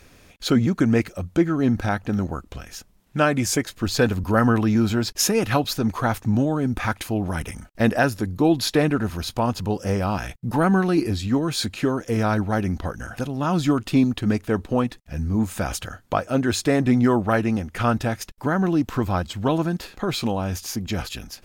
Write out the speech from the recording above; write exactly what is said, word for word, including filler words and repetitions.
so you can make a bigger impact in the workplace. ninety-six percent of Grammarly users say it helps them craft more impactful writing. And as the gold standard of responsible A I, Grammarly is your secure A I writing partner that allows your team to make their point and move faster. By understanding your writing and context, Grammarly provides relevant, personalized suggestions